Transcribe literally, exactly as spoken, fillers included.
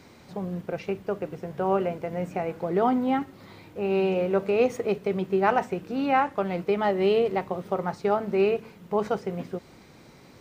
Es un proyecto que presentó la Intendencia de Colonia, eh, lo que es este, mitigar la sequía con el tema de la conformación de pozos semisubterráneos.